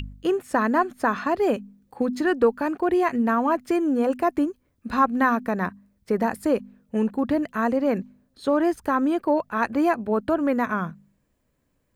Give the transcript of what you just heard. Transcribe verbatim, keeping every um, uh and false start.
ᱤᱧ ᱥᱟᱱᱟᱢ ᱥᱟᱦᱟᱨ ᱨᱮ ᱠᱷᱩᱪᱨᱟᱹ ᱫᱳᱠᱟᱱ ᱠᱚ ᱨᱮᱭᱟᱜ ᱱᱟᱶᱟ ᱪᱮᱱ ᱧᱮᱞ ᱠᱟᱛᱮᱧ ᱵᱷᱟᱵᱽᱱᱟ ᱟᱠᱟᱱᱟ ᱪᱮᱫᱟᱜ ᱥᱮ ᱩᱱᱠᱩ ᱴᱷᱮᱱ ᱟᱞᱮᱨᱮᱱ ᱥᱚᱨᱮᱥ ᱠᱟᱹᱢᱤᱭᱟᱹ ᱠᱚ ᱟᱫ ᱨᱮᱭᱟᱜ ᱵᱚᱛᱚᱨ ᱢᱮᱱᱟᱜᱼᱟ ᱾